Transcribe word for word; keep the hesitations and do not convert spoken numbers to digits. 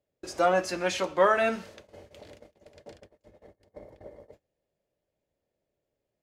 It's done its initial burn-in.